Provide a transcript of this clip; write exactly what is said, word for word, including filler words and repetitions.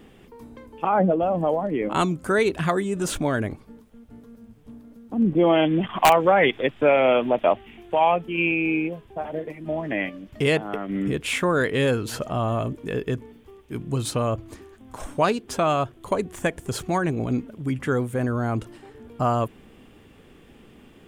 Hi, hello, how are you? I'm great. How are you this morning? I'm doing all right. It's a, like a foggy Saturday morning. It um, it sure is. Uh, it, it was uh, quite uh, quite thick this morning when we drove in around uh,